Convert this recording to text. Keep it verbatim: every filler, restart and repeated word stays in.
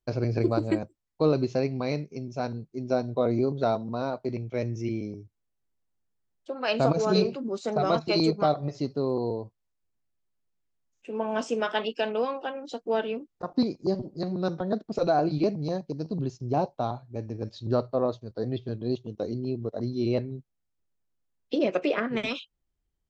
Nggak sering-sering banget. Aku lebih sering main Insan Insan Quarium sama Feeding Frenzy. Cuma Sama si Insakuarium tuh bosen sama banget si kayak cuma Farmis itu. cuma ngasih makan ikan doang kan Insakuarium. Tapi yang yang menantangnya tuh pas ada aliennya, kita tuh beli senjata, ganti-ganti senjata terus, senjata ini, senjata ini, senjata ini buat alien. Iya, tapi aneh.